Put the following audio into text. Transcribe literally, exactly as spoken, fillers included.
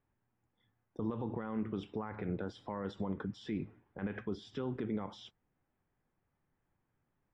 The level ground was blackened as far as one could see, and it was still giving off smoke.